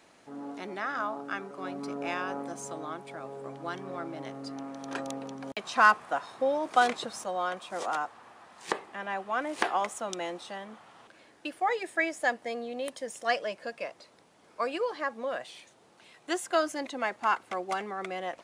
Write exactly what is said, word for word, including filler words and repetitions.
And now I'm going to add the cilantro for one more minute. I chopped the whole bunch of cilantro up, and I wanted to also mention, before you freeze something, you need to slightly cook it, or you will have mush. This goes into my pot for one more minute